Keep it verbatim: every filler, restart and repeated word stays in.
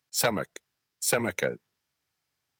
سمك سمكة